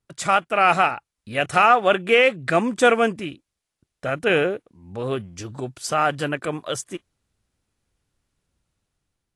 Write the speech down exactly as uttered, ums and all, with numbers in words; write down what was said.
छात्राः यथा वर्गे गम् चर्वन्ति तत् बहु जुगुप्साजनकम् अस्ति।